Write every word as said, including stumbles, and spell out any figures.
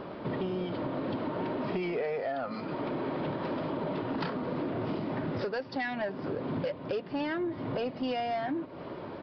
P P A M. So this town is A P A M? A P A M?